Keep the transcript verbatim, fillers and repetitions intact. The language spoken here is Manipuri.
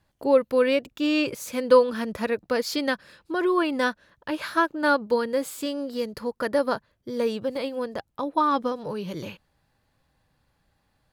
ꯀꯣꯔꯄꯣꯔꯦꯠꯀꯤ ꯁꯦꯟꯗꯣꯡ ꯍꯟꯊꯔꯛꯄ ꯑꯁꯤꯅ ꯃꯔꯨꯑꯣꯏꯅ ꯑꯩꯍꯥꯛꯅ ꯕꯣꯅꯁꯁꯤꯡ ꯌꯦꯟꯊꯣꯛꯀꯗꯕ ꯂꯩꯕꯅ ꯑꯩꯉꯣꯟꯗ ꯑꯋꯥꯕ ꯑꯃ ꯑꯣꯏꯍꯜꯂꯦ ꯫